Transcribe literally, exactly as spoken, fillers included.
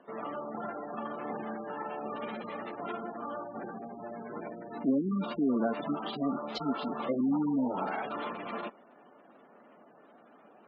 When you feel like you can't take it anymore,